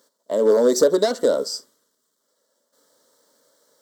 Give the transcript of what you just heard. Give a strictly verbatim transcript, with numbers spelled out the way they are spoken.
and it was only accepting Ashkenaz.